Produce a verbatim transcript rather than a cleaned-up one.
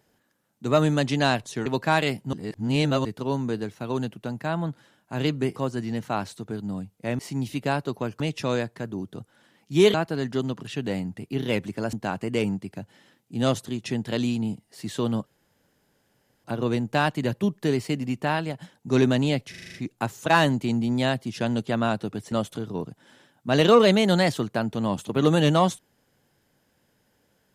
Dovevamo immaginarci, evocare le trombe del faraone Tutankhamon avrebbe cosa di nefasto per noi e ha significato qualcosa. Ciò è accaduto. Ieri, la data del giorno precedente, in replica, la puntata è identica. I nostri centralini si sono arroventati da tutte le sedi d'Italia, golemaniaci, affranti e indignati ci hanno chiamato per il nostro errore. Ma l'errore, ahimè, non è soltanto nostro, perlomeno è nostro.